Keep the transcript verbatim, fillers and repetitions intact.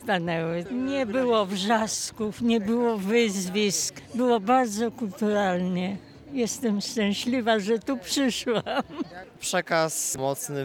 stanęły. Nie było wrzasków, nie było wyzwisk. Było bardzo kulturalnie. Jestem szczęśliwa, że tu przyszłam. Przekaz mocny